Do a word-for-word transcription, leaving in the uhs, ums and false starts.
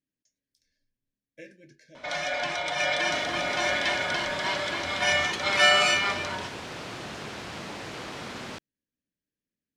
Edward Kirk.